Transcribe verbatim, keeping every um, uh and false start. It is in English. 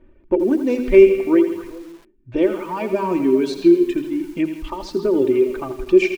But when they pay greatly, their high value is due to the impossibility of competition.